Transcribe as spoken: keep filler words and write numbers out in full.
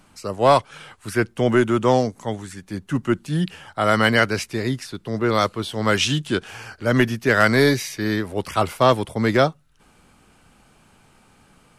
savoir, vous êtes tombé dedans quand vous étiez tout petit, à la manière d'Astérix, tombé dans la potion magique. La Méditerranée, c'est votre alpha, votre oméga ?